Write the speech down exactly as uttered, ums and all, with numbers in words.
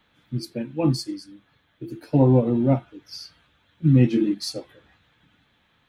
He spent one season with the Colorado Rapids in Major League Soccer.